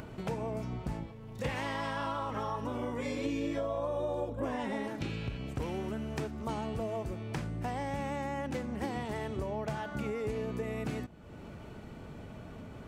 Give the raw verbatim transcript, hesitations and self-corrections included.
Down on the Rio Grande, strolling with my lover, hand in hand. Lord, I'd give anything.